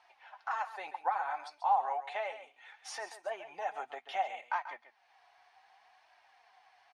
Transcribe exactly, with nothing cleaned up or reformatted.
I think rhymes are okay, since they never decay. I could